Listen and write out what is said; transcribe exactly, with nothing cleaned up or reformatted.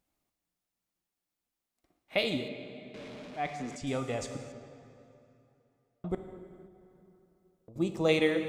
Hey, back to the T O desk. A week later,